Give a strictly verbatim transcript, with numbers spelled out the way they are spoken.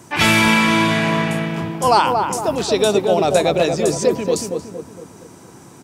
Olá, Olá. Estamos chegando com o Navega Brasil, sempre mostrando.